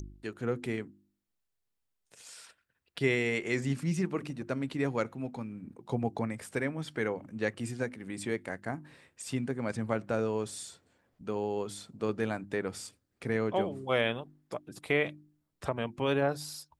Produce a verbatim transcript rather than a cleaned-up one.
Yo creo que, que es difícil porque yo también quería jugar como con, como con extremos, pero ya que hice el sacrificio de Kaká, siento que me hacen falta dos, dos, dos delanteros, creo Oh, yo. bueno, ta- es que también podrías.